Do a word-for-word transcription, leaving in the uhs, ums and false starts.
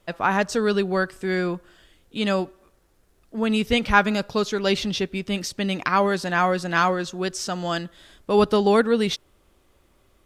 I had to really work through, you know, when you think having a close relationship, you think spending hours and hours and hours with someone. But what the Lord really